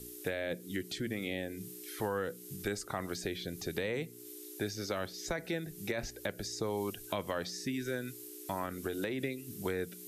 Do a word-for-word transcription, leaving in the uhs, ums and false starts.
that you're tuning in for this conversation today. This is our second guest episode of our season on relating with